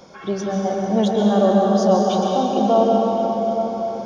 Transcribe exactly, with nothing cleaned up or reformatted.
признаны международным сообществом и должны